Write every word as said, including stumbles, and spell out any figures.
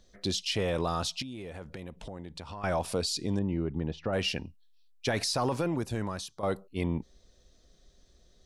as chair last year have been appointed to high office in the new administration. Jake Sullivan, with whom I spoke in